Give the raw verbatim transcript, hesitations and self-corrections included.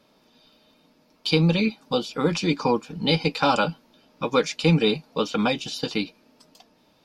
Kemri was originally called Nehekara, of which Kemri was the major city.